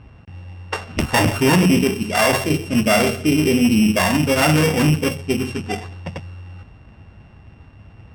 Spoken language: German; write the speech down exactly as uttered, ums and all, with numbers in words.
Die Kanton bietet sich Aussicht zum Beispiel in die Baumberge und das Brüggische Bucht.